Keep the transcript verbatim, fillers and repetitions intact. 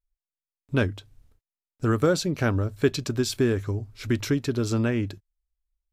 Note: the reversing camera fitted to this vehicle should be treated as an aid